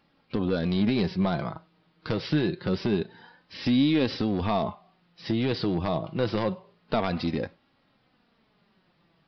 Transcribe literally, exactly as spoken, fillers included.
对不对？你一定也是卖嘛。可是可是十一月十五号，十一月十五号那时候大盘几点？